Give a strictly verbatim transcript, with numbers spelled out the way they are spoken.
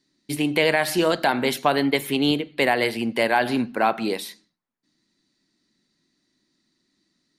Les línies d'integració també es poden definir per a les integrals impròpies.